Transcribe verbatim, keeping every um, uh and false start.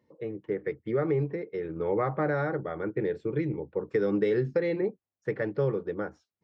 En que efectivamente él no va a parar, va a mantener su ritmo, porque donde él frene, se caen todos los demás.